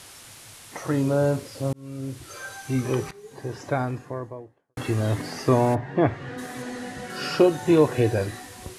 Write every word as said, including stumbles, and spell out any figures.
three minutes and he was to stand for about thirty minutes, so yeah, should be okay then.